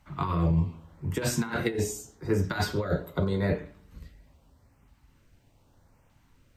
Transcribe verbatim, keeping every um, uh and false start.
um, just not his his best work. I mean, it